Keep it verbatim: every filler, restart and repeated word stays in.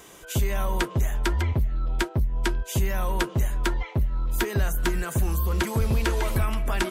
Share out there, share out there. Fellas, dinner phones on you and we know a company.